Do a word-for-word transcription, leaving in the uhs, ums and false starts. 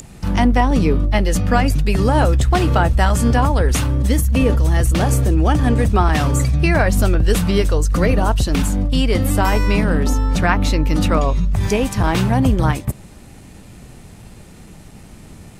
and value and is priced below twenty-five thousand dollars. This vehicle has less than one hundred miles. Here are some of this vehicle's great options: heated side mirrors, traction control, daytime running lights,